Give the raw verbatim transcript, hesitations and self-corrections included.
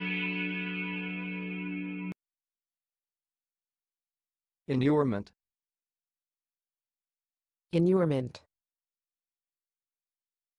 Inurement. Inurement.